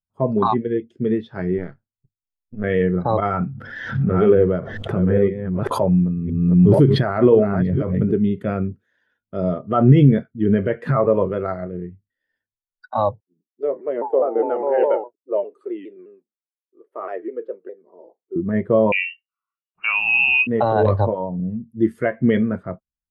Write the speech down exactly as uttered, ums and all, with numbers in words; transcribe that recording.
ข้อมูลที่ไม่ได้ไม่ได้ใช้อ่ะในหลังบ้านมันก็เลยแบบทำให้คอมมันรู้สึกช้าลงอย่างเงี้ยครับมันจะมีการเอ่อ running อ่ะอยู่ในแบ็คกราวด์ตลอดเวลาเลยครับแล้วไม่ก็แนะนำให้แบบลองคลีนไฟล์ที่ไม่จำเป็นออกหรือไม่ก็ในตัวของ defragment นะครับ